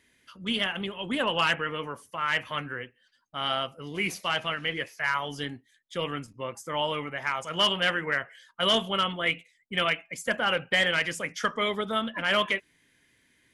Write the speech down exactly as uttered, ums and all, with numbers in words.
We have, I mean, we have a library of over five hundred, uh, at least five hundred, maybe a thousand children's books. They're all over the house. I love them everywhere. I love when I'm like, you know, like I step out of bed and I just like trip over them and I don't get